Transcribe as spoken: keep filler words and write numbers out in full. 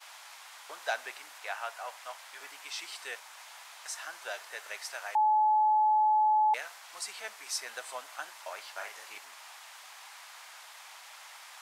Und dann beginnt Gerhard auch noch über die Geschichte, das Handwerk der Drechslerei. Er muss ich ein bisschen davon an euch weitergeben.